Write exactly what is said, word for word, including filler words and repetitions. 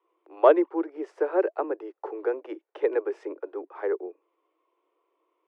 ꯃꯅꯤꯄꯨꯔꯒꯤ ꯁꯍꯔ ꯑꯃꯗꯤ ꯈꯨꯡꯒꯪꯒꯤ ꯈꯦꯠꯅꯕꯁꯤꯡ ꯑꯗꯨ ꯍꯥꯏꯔꯛꯎ꯫